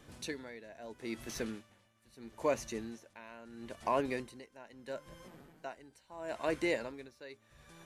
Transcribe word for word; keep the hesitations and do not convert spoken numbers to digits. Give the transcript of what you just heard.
Tomb Raider L P for some for some questions, and I'm going to nick that in that entire idea, and I'm going to say,